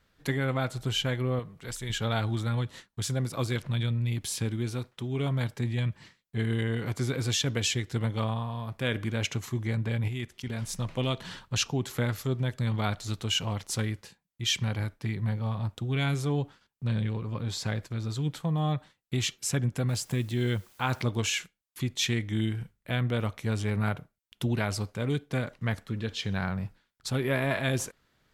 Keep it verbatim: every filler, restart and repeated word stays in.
A változatosságról ezt én is aláhúznám, hogy, hogy szerintem ez azért nagyon népszerű ez a túra, mert egy ilyen, ö, hát ez, ez a sebességtől meg a terbírástól függően, de hét-kilenc nap alatt a skót felföldnek nagyon változatos arcait ismerheti meg a, a túrázó, nagyon jól összeállítva ez az útvonal, és szerintem ezt egy ö, átlagos fittségű ember, aki azért már túrázott előtte, meg tudja csinálni. Szóval ez